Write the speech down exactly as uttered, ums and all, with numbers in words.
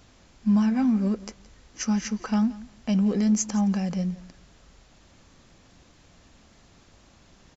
Marang Road, Choa Chu Kang and Woodlands Town Garden.